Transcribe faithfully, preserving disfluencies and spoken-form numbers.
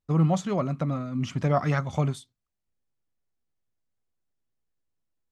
الدوري المصري ولا انت ما مش متابع اي حاجه خالص؟